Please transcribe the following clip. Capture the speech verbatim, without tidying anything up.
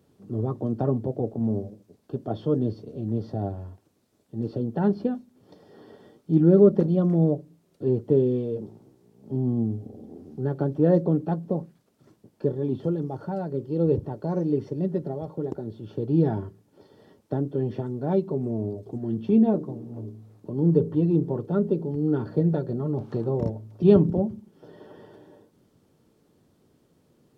nos va a contar un poco cómo, qué pasó en, ese, en, esa, en esa instancia. Y luego teníamos este, un, una cantidad de contactos que realizó la embajada, que quiero destacar el excelente trabajo de la Cancillería, tanto en Shanghái como, como en China, con, con un despliegue importante, con una agenda que no nos quedó tiempo.